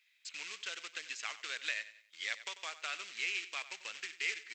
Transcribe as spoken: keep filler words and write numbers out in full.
முன்னூற்று அறுபத்தஞ்சு சாஃப்ட்வேர்ல எப்ப பார்த்தாலும் ஏஐ பாப்பப் வந்துகிட்டே இருக்கு.